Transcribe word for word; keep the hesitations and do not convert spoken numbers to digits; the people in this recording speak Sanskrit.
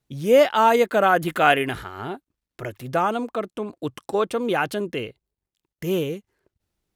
ये आयकराधिकारिणः प्रतिदानं कर्तुम् उत्कोचं याचन्ते ते